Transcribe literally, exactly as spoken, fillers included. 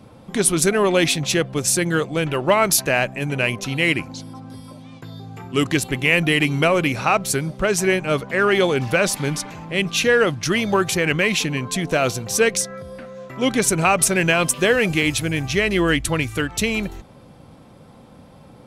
Lucas was in a relationship with singer Linda Ronstadt in the nineteen eighties. Lucas began dating Melody Hobson, president of Ariel Investments and chair of DreamWorks Animation, in two thousand six. Lucas and Hobson announced their engagement in January twenty thirteen